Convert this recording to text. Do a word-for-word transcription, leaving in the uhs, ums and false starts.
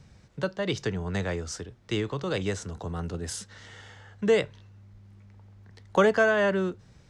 だったり人にお願いをするっていうことがイエスのコマンドです。で、これからやる